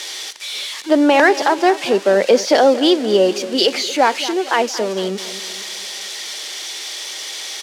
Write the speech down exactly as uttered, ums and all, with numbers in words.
The merit of their paper is to alleviate the extraction of isolene